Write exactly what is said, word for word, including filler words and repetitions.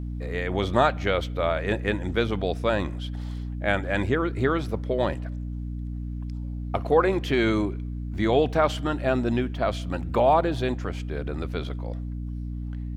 It was not just uh, in, in invisible things. And, and here, here is the point. According to the Old Testament and the New Testament, God is interested in the physical.